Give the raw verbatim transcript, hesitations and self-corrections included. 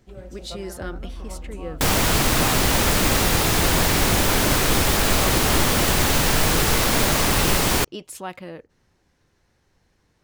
which is um, a history of... It's like a